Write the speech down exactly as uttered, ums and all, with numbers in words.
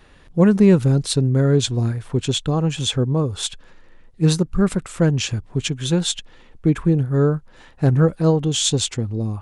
One of the events in Mary's life which astonishes her most is the perfect friendship which exists between her and her eldest sister-in-law.